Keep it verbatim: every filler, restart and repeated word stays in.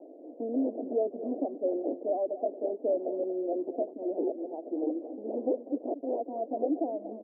We need to be able to do something to all the frustration and, and depression we have in the past few weeks. We hope to capitalize on our momentum.